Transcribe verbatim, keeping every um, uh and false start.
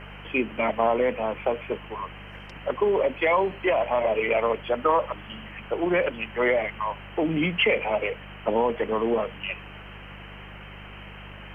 စီတာပါလဲဒါဆက်စစ်ဖို့အခုအကြောင်းပြထားတာတွေကတော့ကျွန်တော်အမြင်တူတဲ့အမြင်ပြောရရင်တော့ပုံကြီးချက်ထားတဲ့သဘောကျွန်တော်တို့ကမြင်